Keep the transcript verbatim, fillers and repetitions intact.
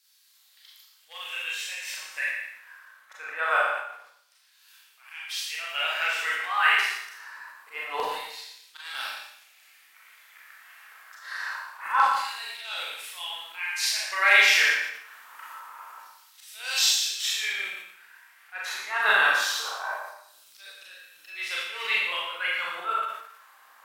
One of them has said something to the other. Perhaps the other has replied in like manner. How can they go from that separation first to a togetherness that, that, that is a building block that they can work